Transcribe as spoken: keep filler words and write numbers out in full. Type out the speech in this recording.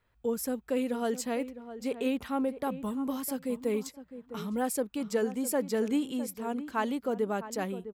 ओ सभ कहि रहल छथि जे एहिठाम एकटा बम भऽ सकैत अछि आ हमरा सभकेँ जल्दीसँ जल्दी ई स्थान खाली कऽ देबाक चाही।